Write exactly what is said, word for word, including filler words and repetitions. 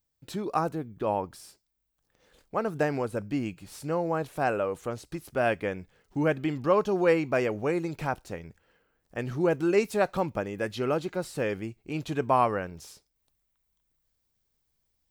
two other dogs. One of them was a big, snow-white fellow from Spitzbergen who had been brought away by a whaling captain, and who had later accompanied a geological survey into the Barents.